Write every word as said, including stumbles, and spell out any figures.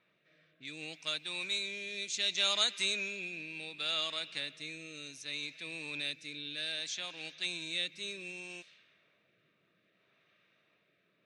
يوقد من شجرة مباركة زيتونة لا شرقية